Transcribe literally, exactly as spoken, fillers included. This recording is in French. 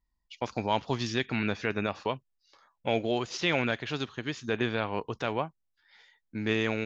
Je pense qu'on va improviser comme on a fait la dernière fois. En gros, si on a quelque chose de prévu, c'est d'aller vers euh, Ottawa, mais on